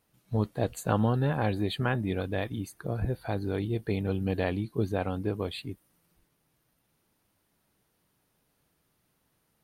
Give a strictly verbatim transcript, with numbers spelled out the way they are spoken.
مدت زمان ارزشمندی را در ایستگاه فضایی بینالمللی گذرانده باشید.